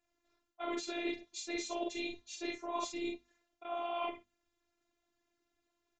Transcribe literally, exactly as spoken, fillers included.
I would say stay salty, stay frosty. Um,